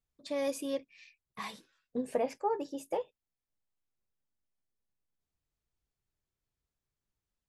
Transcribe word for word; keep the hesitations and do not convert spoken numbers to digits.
escuché decir, ay, ¿un fresco, dijiste?